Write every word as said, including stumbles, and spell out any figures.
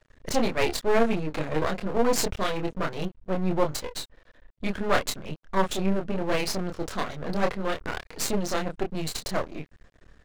At any rate, wherever you go, I can always supply you with money when you want it. You can write to me after you have been away some little time, and I can write back as soon as I have good news to tell you.